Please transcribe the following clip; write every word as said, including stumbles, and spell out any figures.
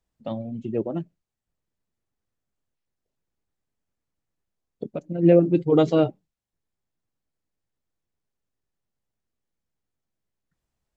बताऊँ उन चीज़ों को ना। तो पर्सनल लेवल पे थोड़ा सा।